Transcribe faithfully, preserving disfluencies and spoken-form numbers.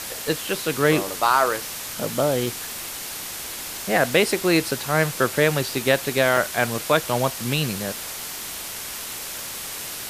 it's just a great coronavirus. Oh boy. Yeah, basically it's a time for families to get together and reflect on what the meaning is.